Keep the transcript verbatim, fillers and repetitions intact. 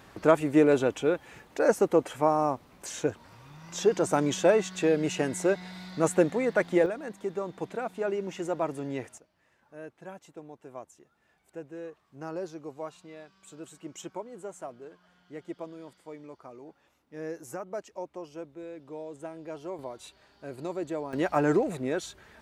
Potrafi wiele rzeczy. Często to trwa trzy, trzy czasami sześć miesięcy. Następuje taki element, kiedy on potrafi, ale jemu się za bardzo nie chce. Traci tą motywację. Wtedy należy go właśnie przede wszystkim przypomnieć zasady, jakie panują w Twoim lokalu, zadbać o to, żeby go zaangażować w nowe działania, ale również